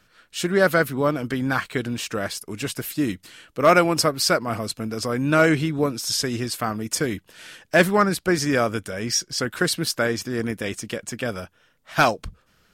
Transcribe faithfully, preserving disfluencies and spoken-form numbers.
Should we have everyone and be knackered and stressed, or just a few? But I don't want to upset my husband, as I know he wants to see his family too. Everyone is busy the other days, so Christmas Day is the only day to get together. Help.